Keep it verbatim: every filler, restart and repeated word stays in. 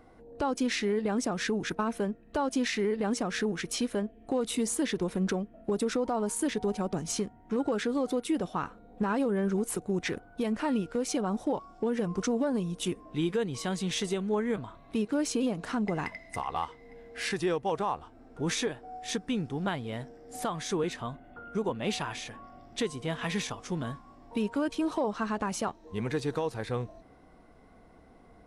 倒计时两小时五十八分，倒计时两小时五十七分，过去四十多分钟，我就收到了四十多条短信。如果是恶作剧的话，哪有人如此固执？眼看李哥卸完货，我忍不住问了一句：“李哥，你相信世界末日吗？”李哥斜眼看过来：“咋了？世界要爆炸了？”“不是，是病毒蔓延，丧尸围城。如果没啥事，这几天还是少出门。”李哥听后哈哈大笑：“你们这些高材生！”